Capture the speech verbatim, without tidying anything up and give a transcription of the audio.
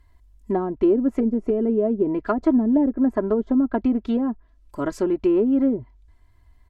நான் தேர்வு செஞ்ச சேலைய என்னைக்காச்சும் நல்லா இருக்குன்னு சந்தோஷமா கட்டிருக்கியா? குறை சொல்லிட்டே இரு.